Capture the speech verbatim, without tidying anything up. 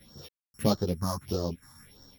talking about the